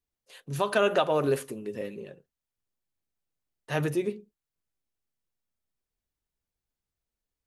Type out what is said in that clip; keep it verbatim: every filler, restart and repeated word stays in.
بفكر ارجع باور ليفتنج تاني يعني. تحب تيجي؟